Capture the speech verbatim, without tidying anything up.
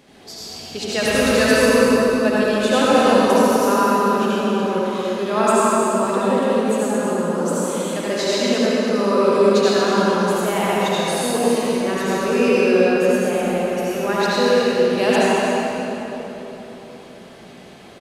Iš tiesų, iš tiesų, patyčios dienos sąlygų žmonių, kurios nori padaryti savo namus, kad ta šventė būtų jaučiama namuose, iš tiesų, mes labai pasistengėme pasiruošti, reikės